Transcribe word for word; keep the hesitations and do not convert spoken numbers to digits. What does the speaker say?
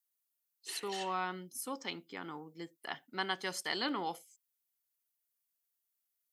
Så, så tänker jag nog lite. Men att jag ställer nog off